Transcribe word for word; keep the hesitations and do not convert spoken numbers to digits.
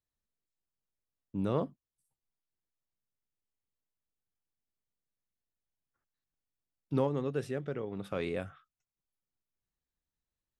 ¿No? No, no nos decían, pero uno sabía.